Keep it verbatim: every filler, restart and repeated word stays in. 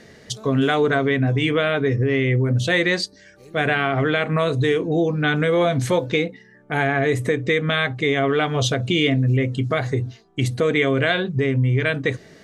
Con Laura Benadiva desde Buenos Aires para hablarnos de un nuevo enfoque a este tema que hablamos aquí en el equipaje, historia oral de migrantes.